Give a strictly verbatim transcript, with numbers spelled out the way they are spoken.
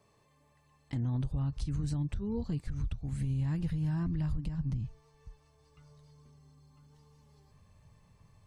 Un endroit qui vous entoure et que vous trouvez agréable à regarder.